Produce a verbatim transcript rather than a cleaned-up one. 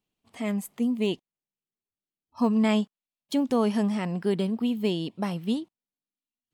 Times tiếng Việt. Hôm nay, chúng tôi hân hạnh gửi đến quý vị bài viết